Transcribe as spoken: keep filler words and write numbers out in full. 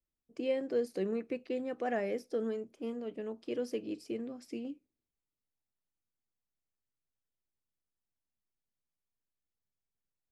entiendo, estoy muy pequeña para esto, no entiendo, yo no quiero seguir siendo así.